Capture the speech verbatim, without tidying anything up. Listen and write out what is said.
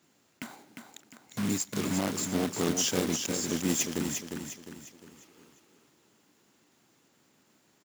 мистер макс лопает шарики сердечками.